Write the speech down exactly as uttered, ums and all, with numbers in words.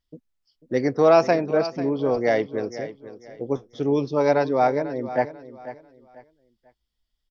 लेकिन थोड़ा सा इंटरेस्ट लूज हो गया आईपीएल से, तो कुछ रूल्स वगैरह जो आ गए ना, इम्पैक्ट